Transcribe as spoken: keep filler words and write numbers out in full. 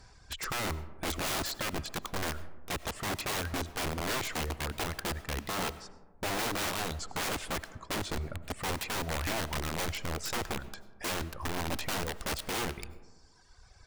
It's true, as wise students declare, that the frontier has been the nursery of our democratic ideals. We will now ask what effect the closing of the frontier will have on our national sentiment and on our material prosperity.